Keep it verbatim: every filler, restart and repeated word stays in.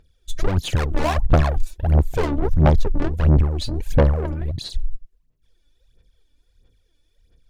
Streets are blocked off and are filled with multiple vendors and fair rides.